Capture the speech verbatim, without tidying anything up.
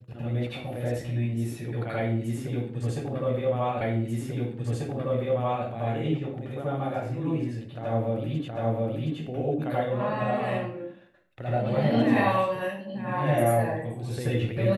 Realmente confesso que no início eu caí nisso, eu, você comprou a minha mala, caí nisso, eu, você comprou a minha mala, parei, eu comprei foi a Magazine Luiza, que tava vinte, tava vinte e pouco, caiu lá pra, pra dois reais. É, eu sei de bem.